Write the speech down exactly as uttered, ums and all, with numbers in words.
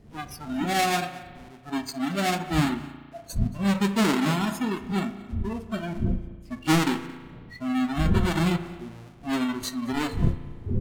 el celular, el celular de absolutamente todo, no hace no, puedes pagar si quieres, si no te permite, y en los ingresos